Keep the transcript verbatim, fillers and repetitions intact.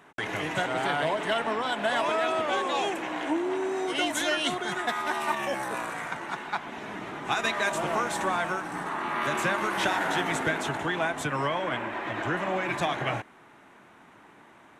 Oh, he's got him a run now, but he has to back off. Easy. I think that's the first driver that's ever chopped Jimmy Spencer three laps in a row and, and driven away to talk about it.